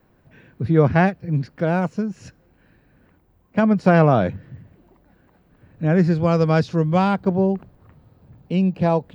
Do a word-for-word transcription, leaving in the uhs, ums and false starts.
with your hat and glasses. Come and say hello. Now, this is one of the most remarkable incalculable